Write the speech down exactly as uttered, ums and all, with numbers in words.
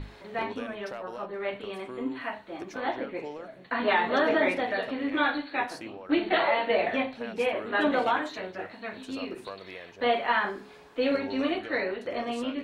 vacuum uniform called the Red Bee, and it's intestine. So that's a great story. Yeah, I love that stuff because it's not discrepancy. We filmed there. Yes, we did. We filmed a lot of shows because they're huge. But um, they were doing a cruise and they needed